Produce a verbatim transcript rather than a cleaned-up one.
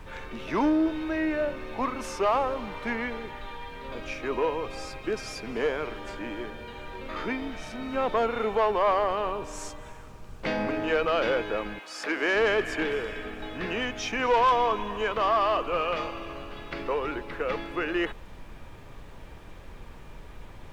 Юные курсанты, началось бессмертие, жизнь оборвалась. Мне на этом свете ничего не надо, только близ.